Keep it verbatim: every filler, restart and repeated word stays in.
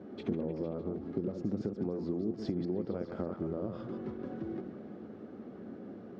nicht genau sagen. Wir lassen das jetzt mal so, ziehen nur drei Karten nach.